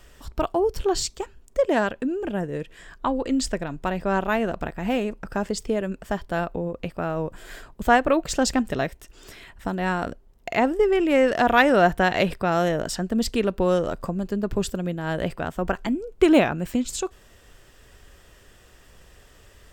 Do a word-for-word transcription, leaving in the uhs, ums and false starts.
bara ótrúlega skemmtilegar umræður á Instagram, bara eitthvað að ræða, bara eitthvað, hei, hvað finnst þér um þetta og eitthvað og, og það er bara ógeðslega skemmtilegt. Þannig að ef þið viljið ræða þetta eitthvað eða senda mér skilaboð eða kommenta undir póstana mína eða eitthvað, þá bara endilega, mér finnst svo